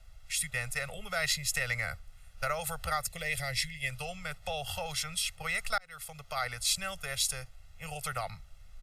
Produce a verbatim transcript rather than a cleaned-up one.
studenten en onderwijsinstellingen. Daarover praat collega Julien Dom met Paul Goosens, projectleider van de pilot sneltesten in Rotterdam.